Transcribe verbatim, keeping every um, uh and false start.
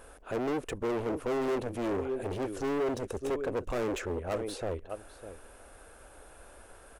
I moved to bring him fully into view, and he flew into the thick of a pine tree, out of sight.